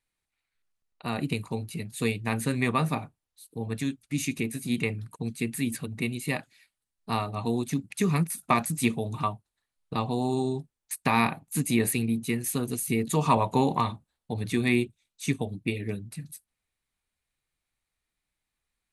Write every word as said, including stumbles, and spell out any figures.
啊、一点空间，所以男生没有办法，我们就必须给自己一点空间，自己沉淀一下啊、然后就就好像把自己哄好，然后打自己的心理建设这些做好了过后啊，我们就会去哄别人这样子。